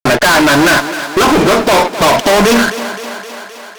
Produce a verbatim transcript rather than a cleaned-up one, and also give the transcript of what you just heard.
ถานการณ์นั้นน่ะแล้วผมก็ตอบตอบโต้ด้วย